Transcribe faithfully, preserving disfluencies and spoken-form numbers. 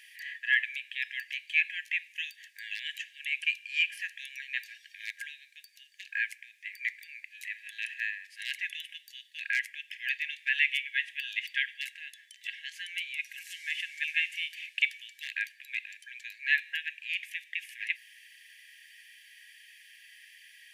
Redmi के twenty के twenty pro launch होने के एक से दो महीने बाद आप लोगों को पोको एफ टू देखने को मिलने वाला है। साथ ही दोस्तों पोको एफ टू थोड़े दिनों पहले गिगबेज में लिस्टेड हुआ था, जहां से हमें ये कंफर्मेशन मिल गई थी कि पोको एफ टू में आप लोगों को स्नैपड्रैगन एट फिफ्टी फाइव